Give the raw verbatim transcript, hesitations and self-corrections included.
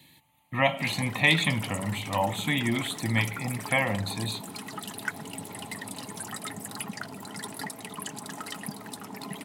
Representation terms are also used to make inferences.